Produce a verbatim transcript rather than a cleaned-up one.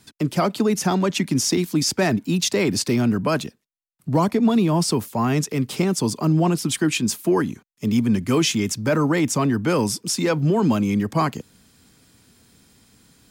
and calculates how much you can safely spend each day to stay under budget. Rocket Money also finds and cancels unwanted subscriptions for you and even negotiates better rates on your bills so you have more money in your pocket.